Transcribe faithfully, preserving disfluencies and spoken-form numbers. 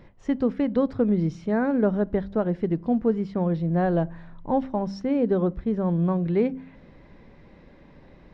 C'est au fait d'autres musiciens. Leur répertoire est fait de compositions originales en français et de reprises en anglais.